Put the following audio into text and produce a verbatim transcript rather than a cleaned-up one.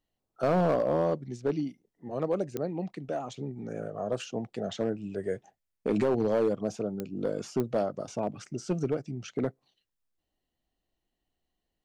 اه اه بالنسبه لي، ما انا بقول لك زمان ممكن بقى عشان آه، ما اعرفش، ممكن عشان الج- الجو اتغير مثلا، الصيف بقى بقى صعب. اصل الصيف دلوقتي المشكله